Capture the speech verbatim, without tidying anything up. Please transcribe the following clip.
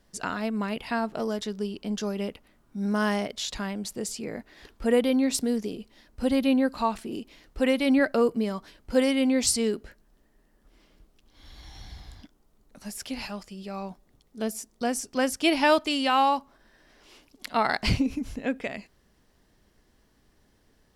I might have allegedly enjoyed it much times this year. Put it in your smoothie, put it in your coffee, put it in your oatmeal, put it in your soup. Let's get healthy, y'all. Let's let's let's get healthy, y'all. All right. Okay.